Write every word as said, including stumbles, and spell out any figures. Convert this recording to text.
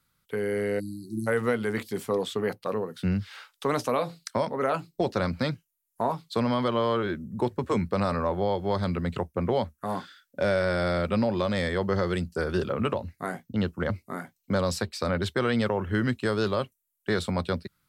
Det är väldigt viktigt för oss att veta då. Liksom. Mm. Tar vi nästa då? Ja. Vad är det? Återhämtning. Ja. Så när man väl har gått på pumpen här nu då, vad, vad händer med kroppen då? Ja. Eh, den nollan är, jag behöver inte vila under dagen. Nej. Inget problem. Nej. Medan sexan är, det spelar ingen roll hur mycket jag vilar. Det är som att jag inte